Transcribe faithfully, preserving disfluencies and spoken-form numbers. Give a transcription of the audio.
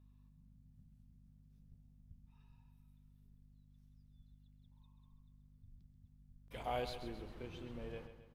Guys, we've officially made it.